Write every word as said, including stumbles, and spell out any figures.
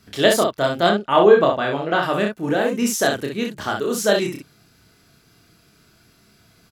फाटल्या सप्ततांत आवय बापायवांगडा हांवें पुराय दीस सारतकीर धादोस जाली ती.